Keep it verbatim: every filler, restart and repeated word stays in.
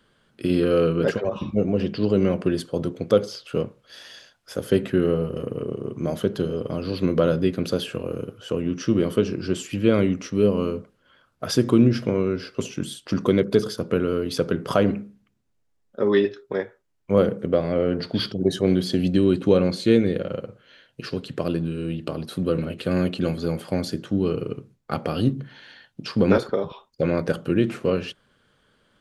Et euh, bah, tu vois, D'accord. moi, moi, j'ai toujours aimé un peu les sports de contact, tu vois. Ça fait que, euh, bah, en fait, euh, un jour, je me baladais comme ça sur, euh, sur YouTube et en fait, je, je suivais un YouTuber euh, assez connu, je pense, je pense que tu, tu le connais peut-être, il s'appelle euh, il s'appelle Prime. Ah oui, ouais. Ouais, et ben, euh, du coup, je suis tombé sur une de ses vidéos et tout à l'ancienne et, euh, et je crois qu'il parlait de, il parlait de football américain, qu'il en faisait en France et tout, euh, à Paris. Du coup, bah, moi, ça D'accord. ça m'a interpellé, tu vois.